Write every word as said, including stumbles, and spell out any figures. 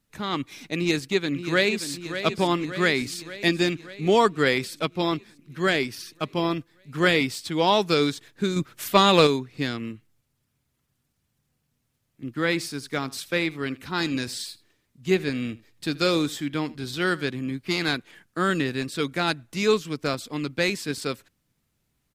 come, and he has given he grace, has given, upon grace, grace, grace, and then grace, more grace upon grace upon grace to all those who follow him. And grace is God's favor and kindness given to those who don't deserve it and who cannot earn it. And so God deals with us on the basis of